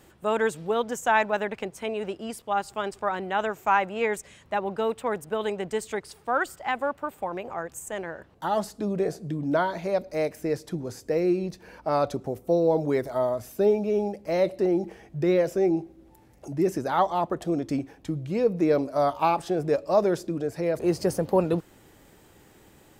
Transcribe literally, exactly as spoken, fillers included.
Voters will decide whether to continue the East Bluffs funds for another five years that will go towards building the district's first ever performing arts center. Our students do not have access to a stage uh, to perform with uh, singing, acting, dancing. This is our opportunity to give them uh, options that other students have. It's just important to